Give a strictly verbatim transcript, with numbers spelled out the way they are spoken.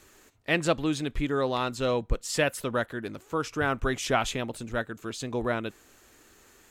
ends up losing to Peter Alonso, but sets the record in the first round, breaks Josh Hamilton's record for a single round at